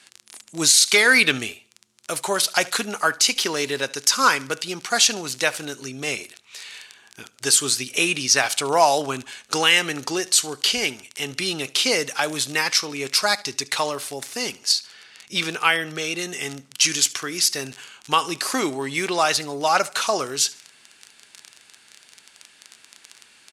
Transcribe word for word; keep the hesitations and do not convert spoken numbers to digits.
was scary to me. Of course, I couldn't articulate it at the time, but the impression was definitely made. This was the eighties after all, when glam and glitz were king, and being a kid, I was naturally attracted to colorful things. Even Iron Maiden and Judas Priest and Motley Crue were utilizing a lot of colors